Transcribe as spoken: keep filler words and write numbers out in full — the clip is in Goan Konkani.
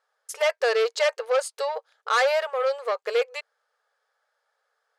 असले तरेचेत वस्तू आयेर म्हणून व्हंकलेक दितात.